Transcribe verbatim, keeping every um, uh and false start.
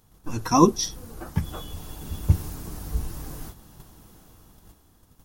A couch?